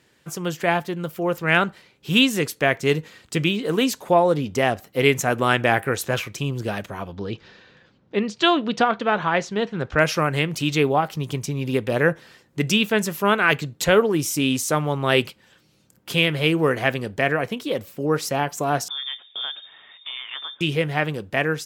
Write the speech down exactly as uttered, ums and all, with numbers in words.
Johnson was drafted in the fourth round. He's expected to be at least quality depth at inside linebacker, or special teams guy probably. And still, we talked about Highsmith and the pressure on him. T J Watt, can he continue to get better? The defensive front, I could totally see someone like Cam Hayward having a better, I think he had four sacks last year. See him having a better